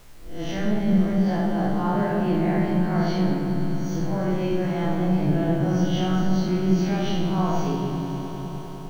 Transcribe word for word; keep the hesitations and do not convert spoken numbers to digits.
Chairman Roosevelt, the father of the American cartoon, supported Abraham Lincoln but opposed Johnson's Reconstruction policy.